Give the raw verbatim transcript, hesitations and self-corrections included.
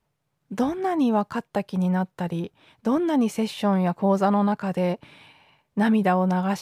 どんなに分かった気になったり、どんなにセッションや講座の中で涙を流